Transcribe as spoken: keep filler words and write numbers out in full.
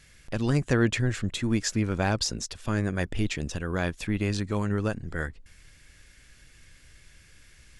At length I returned from two weeks' leave of absence to find that my patrons had arrived three days ago in Roulettenberg.